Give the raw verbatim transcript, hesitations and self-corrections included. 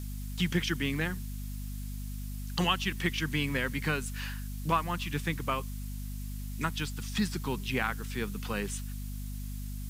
Do you picture being there? I want you to picture being there because, well, I want you to think about not just the physical geography of the place,